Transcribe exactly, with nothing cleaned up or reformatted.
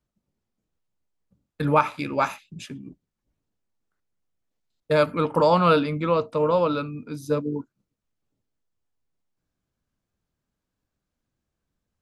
الوحي الوحي مش ال... يعني القرآن ولا الإنجيل ولا التوراة ولا الزبور؟